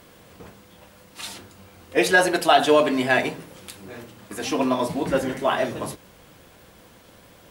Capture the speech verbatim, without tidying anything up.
ايش لازم يطلع الجواب النهائي؟ اذا شغلنا مظبوط لازم يطلع ام مظبوط.